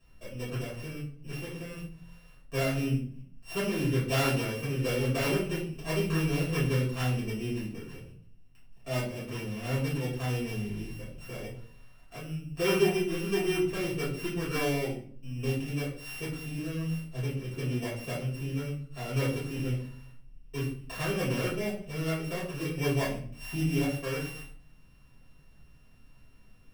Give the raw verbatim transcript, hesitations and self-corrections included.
the production, the system, but I mean, some of these are bad guys, some of these are, but I don't think, I think Green Lantern is going to tie into the movie version of, of Green Lantern. I don't think it'll tie in any recent, so, um, there's a, this is a weird place, but Supergirl making it six seasons, I think it's going to be like seven seasons, uh, no, six seasons, is kind of a miracle in and of itself, because it was what, C B S first,